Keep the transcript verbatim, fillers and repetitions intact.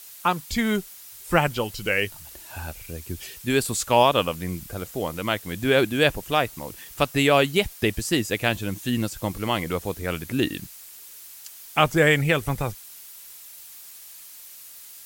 I'm too fragile today. Herregud. Du är så skadad av din telefon, det märker man. Du är, du är på flight mode. För att det jag har gett dig precis är kanske den finaste komplimangen du har fått i hela ditt liv. Att jag är en helt fantastisk...